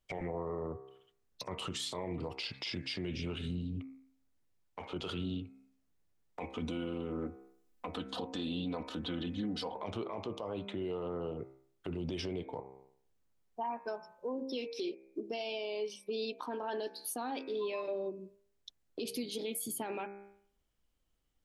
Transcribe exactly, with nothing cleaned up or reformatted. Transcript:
Prendre euh, un truc simple, genre tu, tu, tu mets du riz, un peu de riz, un peu de, un peu de protéines, un peu de légumes, genre un peu, un peu pareil que, euh, que le déjeuner, quoi. D'accord. Ok, ok. Ben, je vais prendre en note tout ça et, euh, et je te dirai si ça marche.